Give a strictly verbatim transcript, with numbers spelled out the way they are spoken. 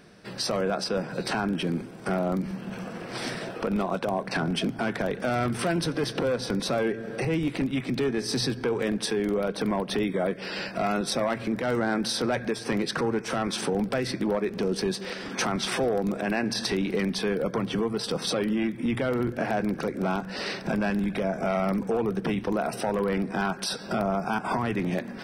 Sorry, that's a, a tangent, um, but not a dark tangent. Okay, um, friends of this person. So here you can you can do this. This is built into uh, to Maltego. Uh, so I can go around, select this thing. It's called a transform. Basically, what it does is transform an entity into a bunch of other stuff. So you you go ahead and click that, and then you get um, all of the people that are following at uh, at hiding it.